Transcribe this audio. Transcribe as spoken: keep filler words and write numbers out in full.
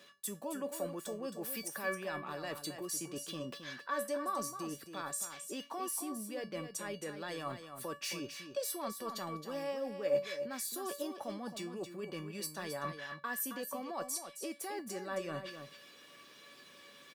to go look for motor wey go fit carry am alive to go see the king. As the mouse dey pass, e come see where dem tie the lion for tree. This one touch am well well. Na so im comot the rope wey dem use tie am. As e dey comot, e tell the lion,